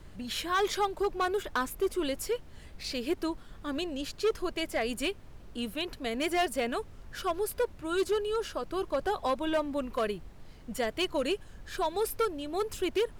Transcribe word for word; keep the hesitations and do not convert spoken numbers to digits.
বিশাল সংখ্যক মানুষ আসতে চলেছে, সেহেতু আমি নিশ্চিত হতে চাই যে ইভেন্ট ম্যানেজার যেন সমস্ত প্রয়োজনীয় সতর্কতা অবলম্বন করে, যাতে করে সমস্ত নিমন্ত্রিতের